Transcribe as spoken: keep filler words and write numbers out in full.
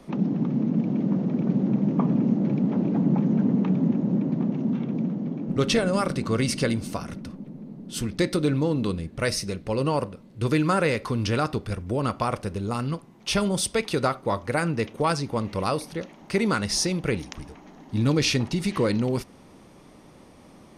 L'Oceano Artico rischia l'infarto. Sul tetto del mondo, nei pressi del Polo Nord, dove il mare è congelato per buona parte dell'anno, c'è uno specchio d'acqua grande quasi quanto l'Austria che rimane sempre liquido. Il nome scientifico è North